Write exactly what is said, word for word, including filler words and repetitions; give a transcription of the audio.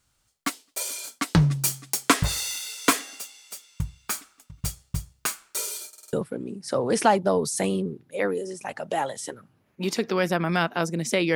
For me. So it's like those same areas. It's like a balance in them. You took the words out of my mouth. I was going to say, you're